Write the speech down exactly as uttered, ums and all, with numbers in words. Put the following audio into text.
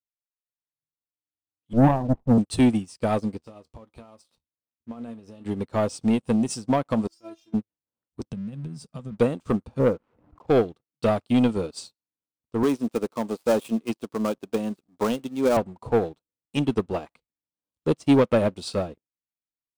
You are listening to the Scars and Guitars podcast. My name is Andrew Mackay-Smith, and this is my conversation with the members of a band from Perth called Dark Universe. The reason for the conversation is to promote the band's brand new album called Into the Black. Let's hear what they have to say.